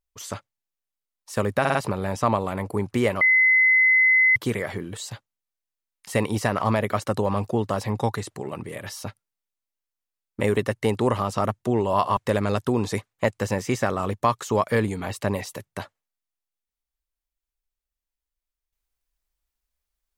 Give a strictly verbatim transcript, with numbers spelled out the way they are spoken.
Se oli täsmälleen samanlainen kuin pieno kirjahyllyssä. Sen isän Amerikasta tuoman kultaisen kokispullon vieressä. Me yritettiin turhaan saada pulloa aattelemalla tunsi, että sen sisällä oli paksua öljymäistä nestettä.